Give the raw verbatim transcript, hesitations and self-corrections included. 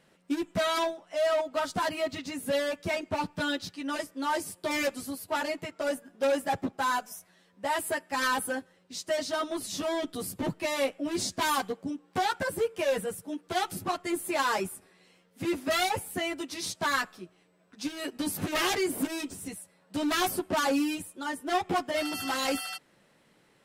Então, eu gostaria de dizer que é importante que nós, nós todos, os quarenta e dois deputados dessa casa, estejamos juntos, porque um Estado com tantas riquezas, com tantos potenciais, viver sendo destaque de, dos piores índices do nosso país, nós não podemos mais